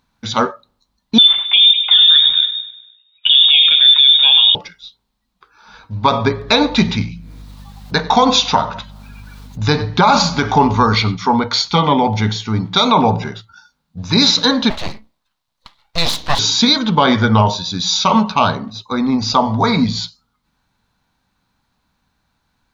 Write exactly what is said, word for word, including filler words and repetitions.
are objects. But the entity, the construct that does the conversion from external objects to internal objects, this entity is perceived by the narcissist sometimes, or in some ways,